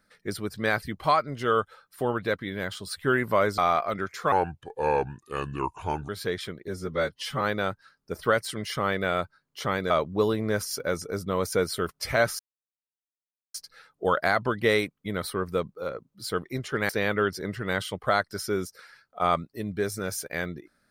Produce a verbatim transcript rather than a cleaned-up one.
is with Matthew Pottinger, former Deputy National Security Advisor uh, under Trump, um, and their conversation is about China, the threats from China, China willingness, as as Noah said, sort of test or abrogate, you know, sort of the uh, sort of international standards, international practices um, in business and